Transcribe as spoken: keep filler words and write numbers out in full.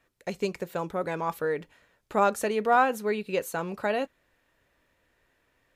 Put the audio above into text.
I think the film program offered Prague study abroads where you could get some credit.